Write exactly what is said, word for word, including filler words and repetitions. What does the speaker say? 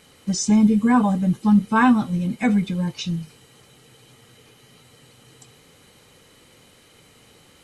The sand and gravel had been flung violently in every direction.